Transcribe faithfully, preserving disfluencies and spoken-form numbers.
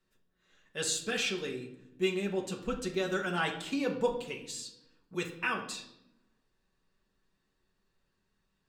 Especially being able to put together an IKEA bookcase without